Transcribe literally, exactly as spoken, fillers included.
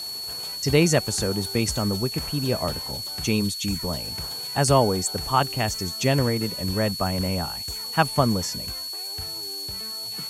Today's episode is based on the Wikipedia article, James G. Blaine. As always, the podcast is generated and read by an A I. Have fun listening.